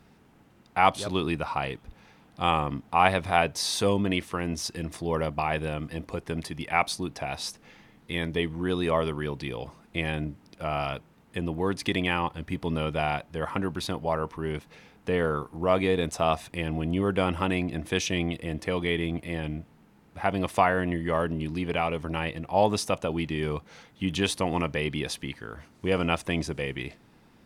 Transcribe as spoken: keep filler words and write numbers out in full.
Absolutely yep. the hype. Um, I have had so many friends in Florida buy them and put them to the absolute test, and they really are the real deal. And uh, and the word's getting out, and people know that they're one hundred percent waterproof. They're rugged and tough, and when you are done hunting and fishing and tailgating and having a fire in your yard and you leave it out overnight and all the stuff that we do, you just don't want to baby a speaker. We have enough things to baby.